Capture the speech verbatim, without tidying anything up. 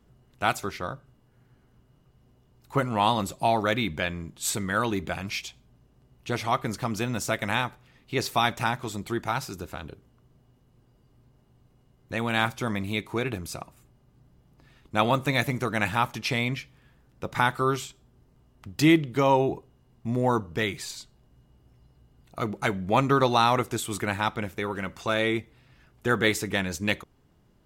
That's for sure. Quentin Rollins already been summarily benched. Josh Hawkins comes in in the second half. He has five tackles and three passes defended. They went after him and he acquitted himself. Now, one thing I think they're going to have to change, the Packers did go more base. I, I wondered aloud if this was going to happen, if they were going to play their base again as nickel.